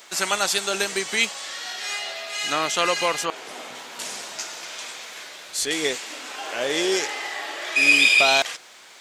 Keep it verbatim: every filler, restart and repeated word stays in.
Semana siendo el M V P, no solo por su... Sigue ahí y para...